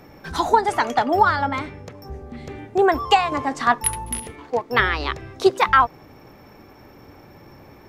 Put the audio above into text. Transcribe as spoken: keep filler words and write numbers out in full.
เขาควรจะสั่งแต่เมื่อวานแล้วไหมนี่มันแกล้งกันชัดๆพวกนายอะคิดจะเอา